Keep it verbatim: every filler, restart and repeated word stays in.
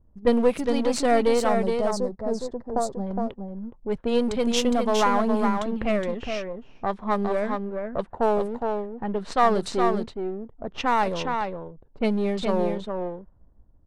been wickedly deserted on the desert coast of Portland, with the intention of allowing him to perish of hunger, of cold, and of solitude, a child, ten years old.